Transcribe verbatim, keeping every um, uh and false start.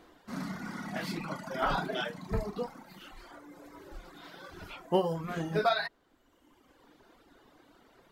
Actually, not that. Like, no, don't. Oh man.